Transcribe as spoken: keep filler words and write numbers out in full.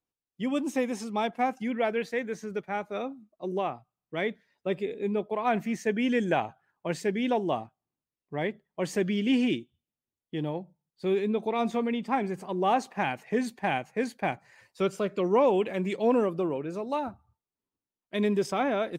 You wouldn't say this is my path. You'd rather say this is the path of Allah, right? Like in the Quran, fi sabilillah or sabil Allah, right? Or sabilihi, you know. So in the Quran, so many times it's Allah's path, His path, His path. So it's like the road, and the owner of the road is Allah. And in this ayah,